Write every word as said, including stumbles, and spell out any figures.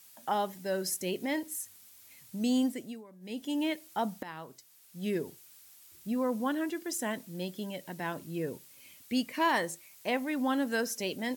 of those statements means that you are making it about you. You are one hundred percent making it about you, because every one of those statements